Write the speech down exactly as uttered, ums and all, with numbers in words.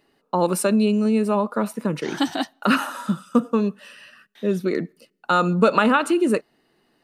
all of a sudden Yingli is all across the country. um, it was weird. Um, but my hot take is that